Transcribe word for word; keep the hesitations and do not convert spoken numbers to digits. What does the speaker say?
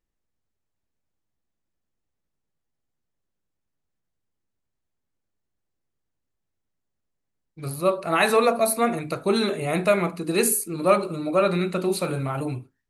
بالظبط، انا عايز اقول لك اصلا انت كل يعني انت ما بتدرس لمجرد لمجرد ان انت توصل للمعلومه.